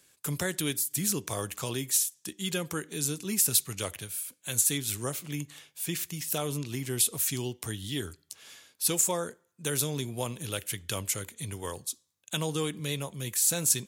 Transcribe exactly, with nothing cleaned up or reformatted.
Compared to its diesel-powered colleagues, the e-dumper is at least as productive and saves roughly fifty thousand litres of fuel per year. So far, there's only one electric dump truck in the world, and although it may not make sense in